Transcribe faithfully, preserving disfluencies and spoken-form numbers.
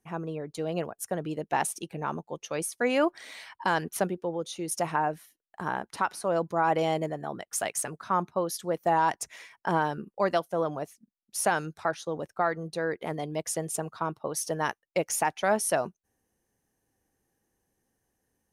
how many you're doing and what's going to be the best economical choice for you. Um, some people will choose to have uh, topsoil brought in, and then they'll mix like some compost with that, um, or they'll fill them with some partial with garden dirt and then mix in some compost and that, et cetera. So